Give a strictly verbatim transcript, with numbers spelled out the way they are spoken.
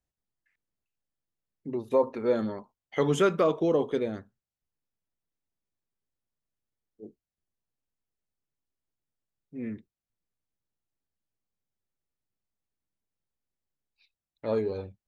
بالظبط فاهم اه، حجوزات بقى كوره وكده يعني. امم. ايوه ايوه.